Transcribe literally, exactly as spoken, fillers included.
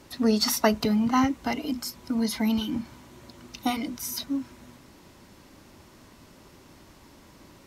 we just like doing that, but it's, it was raining, and it's